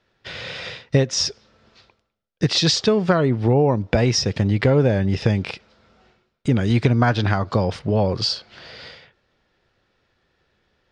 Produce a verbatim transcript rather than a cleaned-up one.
It's it's just still very raw and basic, and you go there and you think, you know, you can imagine how golf was.